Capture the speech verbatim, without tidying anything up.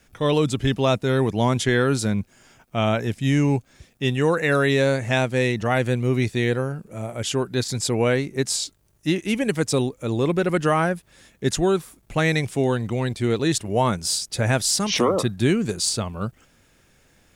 Carloads of people out there with lawn chairs, and uh, if you in your area have a drive-in movie theater uh, a short distance away, it's e- even if it's a, a little bit of a drive, it's worth planning for and going to at least once to have something sure. to do this summer.